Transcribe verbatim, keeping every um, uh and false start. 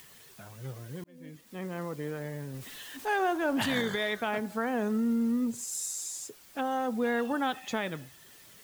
We'll do that. Hi, welcome to Very Fine Friends, uh, where we're not trying to